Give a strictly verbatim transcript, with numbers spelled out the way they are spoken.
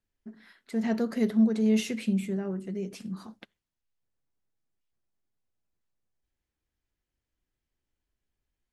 就他都可以通过这些视频学到，我觉得也挺好的。